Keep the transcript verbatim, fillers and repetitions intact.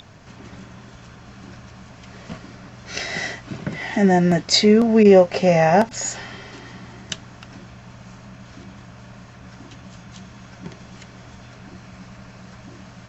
And then the two wheel caps.